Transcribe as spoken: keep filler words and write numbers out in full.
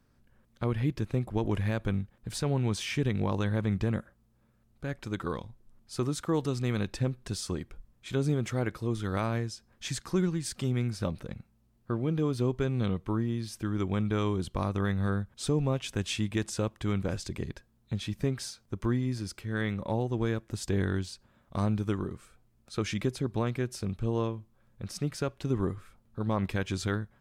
I would hate to think what would happen if someone was shitting while they're having dinner. Back to the girl. So this girl doesn't even attempt to sleep. She doesn't even try to close her eyes. She's clearly scheming something. Her window is open and a breeze through the window is bothering her so much that she gets up to investigate. And she thinks the breeze is carrying all the way up the stairs onto the roof. So she gets her blankets and pillow and sneaks up to the roof. Her mom catches her,